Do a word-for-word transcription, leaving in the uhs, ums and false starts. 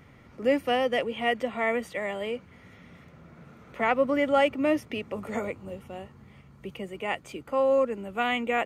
loofah that we had to harvest early. Probably like most people growing loofah, because it got too cold and the vine got